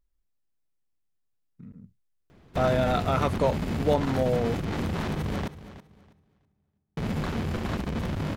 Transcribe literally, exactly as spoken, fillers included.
I uh, I have got one more